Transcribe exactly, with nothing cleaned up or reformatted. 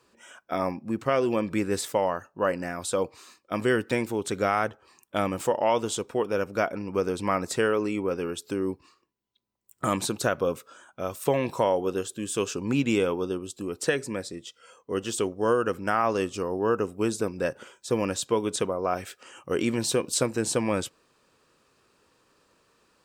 um, we probably wouldn't be this far right now. So I'm very thankful to God um, and for all the support that I've gotten, whether it's monetarily, whether it's through um, some type of uh, phone call, whether it's through social media, whether it was through a text message or just a word of knowledge or a word of wisdom that someone has spoken to my life, or even so, something someone has